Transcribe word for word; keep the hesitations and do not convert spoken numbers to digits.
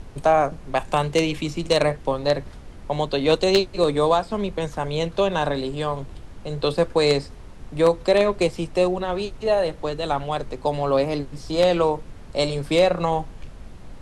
Está bastante difícil de responder. Como te- yo te digo, yo baso mi pensamiento en la religión. Entonces, pues, yo creo que existe una vida después de la muerte, como lo es el cielo, el infierno